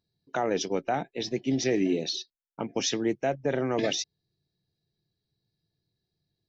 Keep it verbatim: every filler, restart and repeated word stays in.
cal esgotar és de quinze dies, amb possibilitat de renovació.